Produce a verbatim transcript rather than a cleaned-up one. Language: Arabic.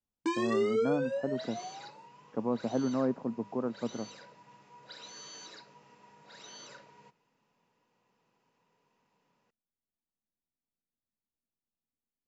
آآ إنما مش حلو ك كباصة، حلو إن هو يدخل بالكورة لفترة.